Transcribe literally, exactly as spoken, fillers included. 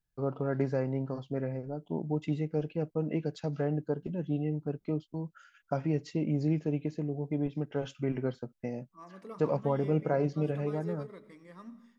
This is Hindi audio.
अगर थोड़ा डिजाइनिंग का उसमें रहेगा तो वो चीजें करके अपन एक अच्छा ब्रांड करके ना रीनेम करके उसको काफी अच्छे इजीली तरीके से लोगों के बीच में ट्रस्ट बिल्ड कर सकते हैं। हाँ मतलब जब हमने ये अफोर्डेबल नहीं प्राइस में रखा रहेगा ना। कस्टमाइजेबल रखेंगे हम,